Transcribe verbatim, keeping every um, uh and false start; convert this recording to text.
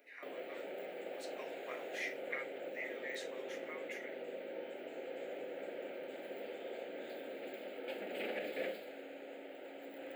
However, was Old Welsh and the earliest Welsh poetry.